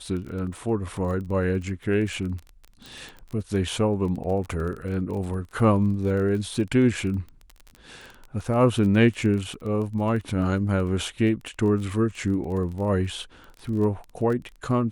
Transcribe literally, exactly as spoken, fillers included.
and fortified by education, but they seldom alter and overcome their institution. A thousand natures of my time have escaped towards virtue or vice through a quite con-